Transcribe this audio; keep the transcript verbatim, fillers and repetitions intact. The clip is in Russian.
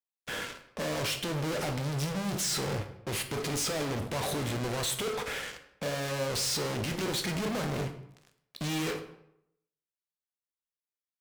чтобы объединиться в потенциальном походе на восток с гитлеровской Германией. И